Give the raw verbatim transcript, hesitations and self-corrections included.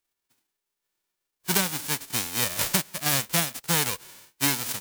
twenty sixteen, yeah. At Cat's Cradle. He was a